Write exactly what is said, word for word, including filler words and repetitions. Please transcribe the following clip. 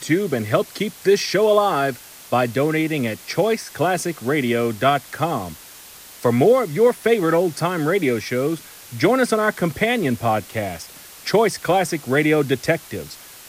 YouTube and help keep this show alive by donating at choice classic radio dot com. For more of your favorite old-time radio shows, join us on our companion podcast, Choice Classic Radio Detectives,